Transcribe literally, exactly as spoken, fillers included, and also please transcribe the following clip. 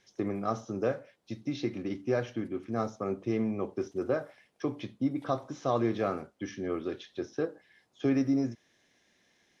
sisteminin aslında ciddi şekilde ihtiyaç duyduğu finansmanın temin noktasında da çok ciddi bir katkı sağlayacağını düşünüyoruz açıkçası. Söylediğiniz